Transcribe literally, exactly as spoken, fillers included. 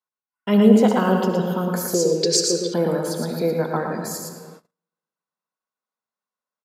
I need to add to the Funk Soul Disco playlist my favorite artists.